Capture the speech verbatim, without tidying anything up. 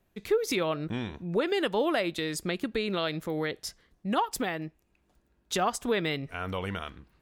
jacuzzi on. Mm. Women of all ages make a beeline for it. Not men, just women. And Ollie Mann.